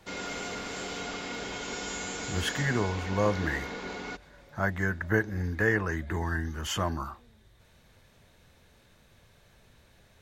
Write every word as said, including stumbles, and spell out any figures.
Mosquitoes love me. I get bitten daily during the summer.